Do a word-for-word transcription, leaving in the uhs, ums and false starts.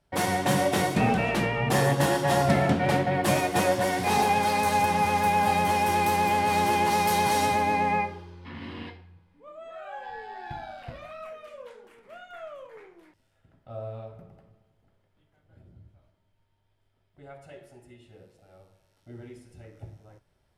We have tapes and t-shirts now. We released a tape like